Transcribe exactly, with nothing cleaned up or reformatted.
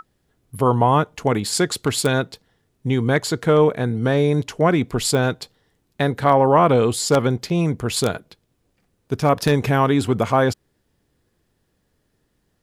Vermont twenty-six percent, New Mexico and Maine twenty percent, and Colorado seventeen percent. The top ten counties with the highest